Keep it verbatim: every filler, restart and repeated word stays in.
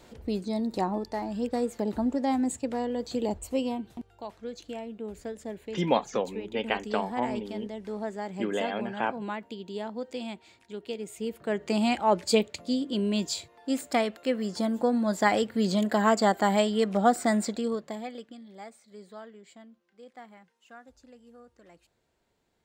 Vision क्या होता है? Hey guys, welcome to the MSK biology. Let's begin. Cockroach की आई डोर्सल सरफेस सिचुएटेड होती है। हर आई के अंदर दो हज़ार हेक्सागोनल ओमाटीडिया होते हैं जो कि रिसीव करते हैं ऑब्जेक्ट की इमेज। इस टाइप के विजन को मोजाइक विजन कहा जाता है। ये बहुत सेंसिटिव होता है लेकिन लेस रिजोल्यूशन देता है। शॉर्ट अच्छी लगी हो तो लाइक